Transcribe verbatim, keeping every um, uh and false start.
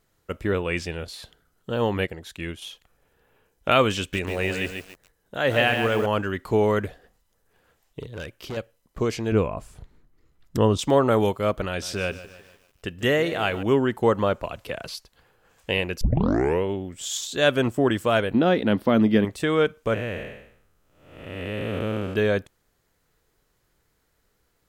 of pure laziness. I won't make an excuse. I was just being lazy. I had what I wanted to record, and I kept pushing it off. Well, this morning I woke up and I said, today I will record my podcast. And it's oh, seven forty-five at night, and I'm finally getting to it, but today I